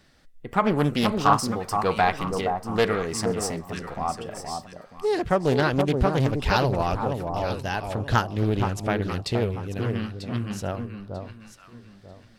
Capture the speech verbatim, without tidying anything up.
It probably wouldn't be probably impossible wouldn't be to go back and get literally some of the same physical objects. Yeah, probably not. I mean, they probably have a catalog of, of that from continuity on Spider-Man two, you know. Mm-hmm. So, mm-hmm.